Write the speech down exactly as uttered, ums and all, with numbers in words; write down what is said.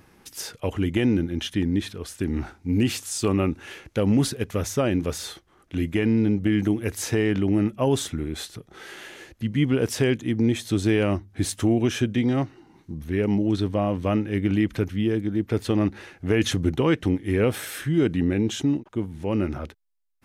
Auch Legenden entstehen nicht aus dem Nichts, sondern da muss etwas sein, was Legendenbildung, Erzählungen auslöst. Die Bibel erzählt eben nicht so sehr historische Dinge, wer Mose war, wann er gelebt hat, wie er gelebt hat, sondern welche Bedeutung er für die Menschen gewonnen hat.